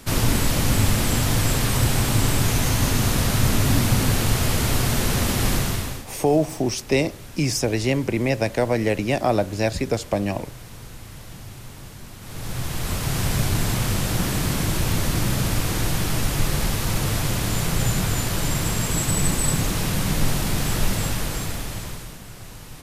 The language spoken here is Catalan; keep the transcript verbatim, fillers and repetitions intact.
Fou fuster i sergent primer de cavalleria a l'exèrcit espanyol.